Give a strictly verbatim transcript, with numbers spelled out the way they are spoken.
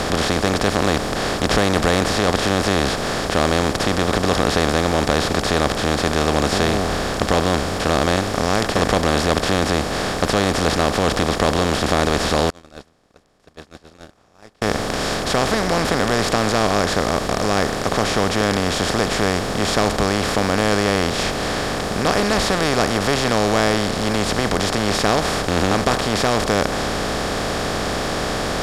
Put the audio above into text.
to see things differently. You train your brain to see opportunities. Do you know what I mean? Two people could be looking at the same thing in one place and could see an opportunity, the other one would see a problem. Do you know what I mean? I like it. So the problem is the opportunity. That's why you need to listen out for, is people's problems and find a way to solve them. And that's the business, isn't it? I like it. So I think one thing that really stands out, Alex, uh, like across your journey, is just literally your self-belief from an early age. Not in necessarily like your vision or where you need to be, but just in yourself, mm-hmm. and backing yourself that